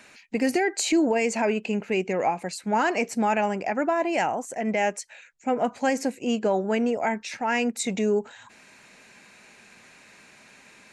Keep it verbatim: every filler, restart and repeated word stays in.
Because there are two ways how you can create your offers. One, it's modeling everybody else, and that's from a place of ego when you are trying to do